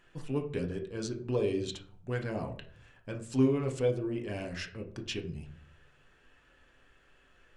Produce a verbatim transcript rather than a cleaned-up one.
looked at it as it blazed, went out, and flew in a feathery ash up the chimney.